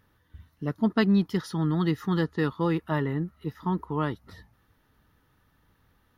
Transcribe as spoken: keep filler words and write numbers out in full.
La compagnie tire son nom des fondateurs Roy Allen et Frank Wright.